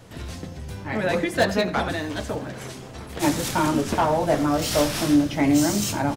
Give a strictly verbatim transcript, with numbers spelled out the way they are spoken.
Right, we're like, who's that team coming in? That's always. I just found the towel that Molly stole from the training room. I don't